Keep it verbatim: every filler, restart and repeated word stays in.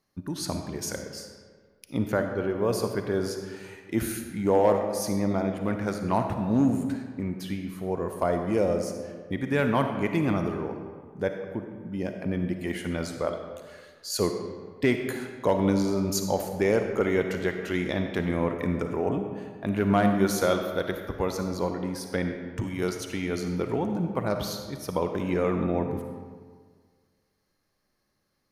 to someplace else. In fact, the reverse of it is, if your senior management has not moved in three, four or five years, maybe they are not getting another role. That could be an indication as well. So take cognizance of their career trajectory and tenure in the role, and remind yourself that if the person has already spent two years, three years in the role, then perhaps it's about a year more